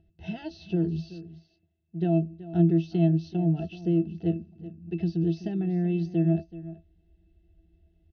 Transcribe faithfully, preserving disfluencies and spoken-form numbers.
pastors don't understand so much. They, they because of their seminaries, they're not